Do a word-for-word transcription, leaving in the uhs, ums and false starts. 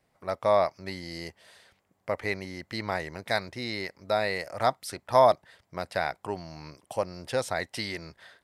แล้วก็มีประเพณีปีใหม่เหมือนกันที่ได้รับสืบทอดมาจากกลุ่มคนเชื้อสายจีน